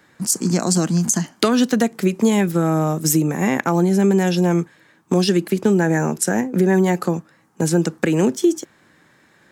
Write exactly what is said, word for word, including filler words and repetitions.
ide o zornice. To, že teda kvitne v, v zime, ale neznamená, že nám môže vykvitnúť na Vianoce. Vieme ju nejako, nazvem to, prinútiť?